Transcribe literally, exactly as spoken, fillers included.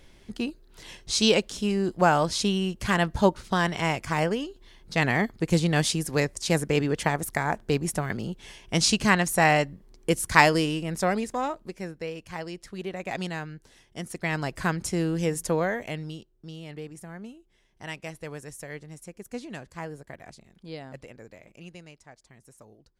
She accused, well, she kind of poked fun at Kylie Jenner because, you know, she's with, she has a baby with Travis Scott, baby Stormi. And she kind of said it's Kylie and Stormi's fault because they, Kylie tweeted, I, I mean, um, Instagram, like, come to his tour and meet me and baby Stormi. And I guess there was a surge in his tickets because, you know, Kylie's a Kardashian. Yeah. At the end of the day, anything they touch turns to sold.